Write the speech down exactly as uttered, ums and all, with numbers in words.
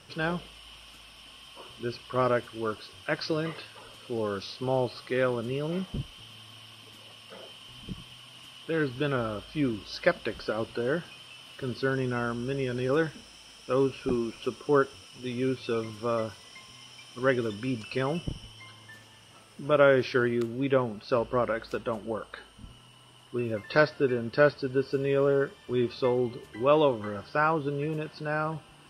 now. This product works excellent for small scale annealing. There's been a few skeptics out there concerning our mini annealer. Those who support the use of uh, a regular bead kiln. But I assure you, we don't sell products that don't work. We have tested and tested this annealer. We've sold well over a thousand units now,